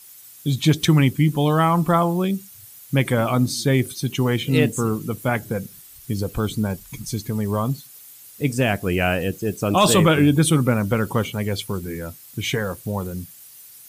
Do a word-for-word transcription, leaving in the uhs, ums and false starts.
There's just too many people around, probably. Make an unsafe situation it's, for the fact that he's a person that consistently runs. Exactly. Yeah, it's it's unsafe. Also, but this would have been a better question, I guess, for the uh, the sheriff more than